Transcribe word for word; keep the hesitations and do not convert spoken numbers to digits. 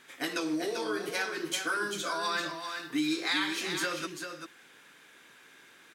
and the war in heaven turns on the actions of the